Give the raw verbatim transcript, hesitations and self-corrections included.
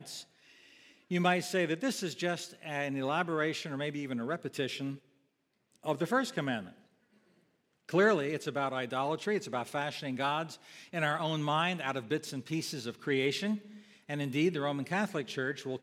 You might say that this is just an elaboration or maybe even a repetition of the first commandment. Clearly, it's about idolatry. It's about fashioning gods in our own mind out of bits and pieces of creation. And indeed, the Roman Catholic Church will